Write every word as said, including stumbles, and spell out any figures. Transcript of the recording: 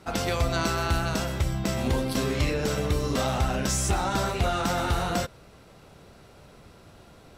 Mutlu yıllar sana.